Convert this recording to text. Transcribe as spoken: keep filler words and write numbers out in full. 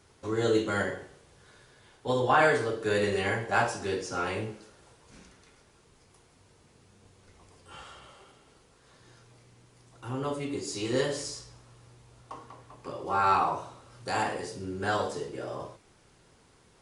Really burnt. Well, the wires look good in there. That's a good sign. I don't know if you can see this, but wow, that is melted, y'all.